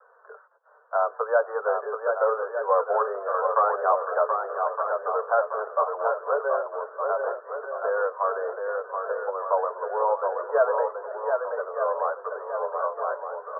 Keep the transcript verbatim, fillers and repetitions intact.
Um, so the idea that is that those who are mourning or crying out for God's other pastors, other world to live in, uh, they see despair and heartache and thankfulness all over the world. And yeah, they may, yeah, they may be in their own life, but they have their own life.